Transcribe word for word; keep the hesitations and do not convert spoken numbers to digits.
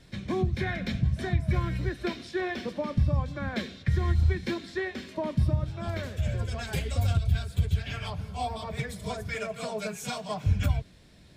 Who say, say son spit some shit? The bumps on me. Son spit some shit. Bumps on me. All of my pigs, blood, made of gold and silver.